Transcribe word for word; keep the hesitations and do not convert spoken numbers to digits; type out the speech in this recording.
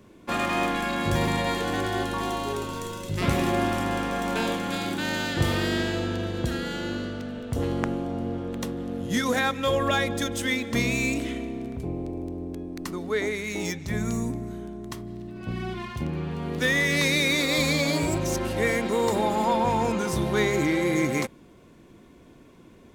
You have no right to treat me the way you do. Things can't go on this way.